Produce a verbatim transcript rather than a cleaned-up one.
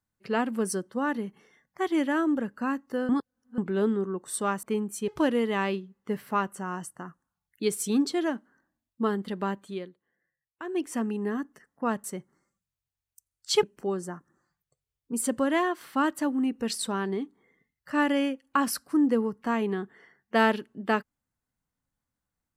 clar văzătoare, dar era îmbrăcată în blănuri luxoase. Atenție, ce părere ai de fața asta? E sinceră? M-a întrebat el. Am examinat coațe. Ce poza? Mi se părea fața unei persoane care ascunde o taină, dar dacă